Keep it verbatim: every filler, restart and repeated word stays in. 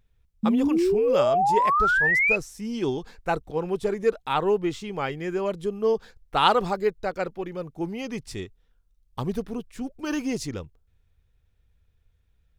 আমি যখন শুনলাম যে একটা সংস্থার সিইও তার কর্মচারীদের আরও বেশি মাইনে দেওয়ার জন্য তার ভাগের টাকার পরিমাণ কমিয়ে দিচ্ছে, আমি তো পুরো চুপ মেরে গিয়েছিলাম!